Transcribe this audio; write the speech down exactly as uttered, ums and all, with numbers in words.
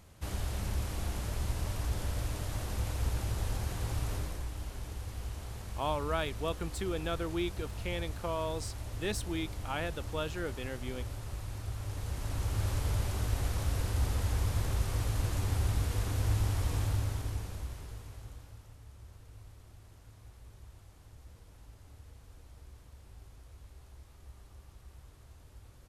All right, welcome to another week of Cannon Calls. This week, I had the pleasure of interviewing